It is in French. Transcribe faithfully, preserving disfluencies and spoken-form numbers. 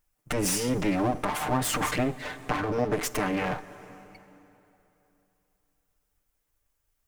paisible et haut parfois soufflé par le monde extérieur.